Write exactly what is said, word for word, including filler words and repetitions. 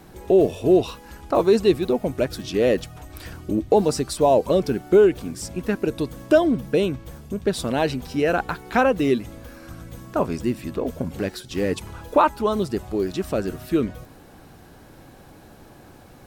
horror, talvez devido ao complexo de Édipo. O homossexual Anthony Perkins interpretou tão bem um personagem que era a cara dele, talvez devido ao complexo de Édipo. Quatro anos depois de fazer o filme,